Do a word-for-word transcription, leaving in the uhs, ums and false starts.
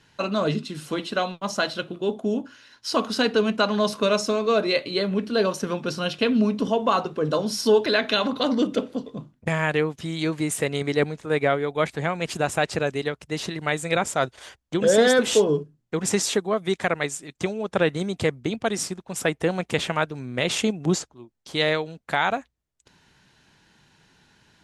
Não, a gente foi tirar uma sátira com o Goku, só que o Saitama tá no nosso coração agora. E é, e é muito legal você ver um personagem que é muito roubado, pô. Ele dá um soco, ele acaba com a luta, pô. Cara, eu vi, eu vi esse anime, ele é muito legal e eu gosto realmente da sátira dele, é o que deixa ele mais engraçado. Eu não sei se É, tu, che- pô. eu não sei se chegou a ver, cara, mas tem um outro anime que é bem parecido com Saitama, que é chamado Mecha e Músculo, que é um cara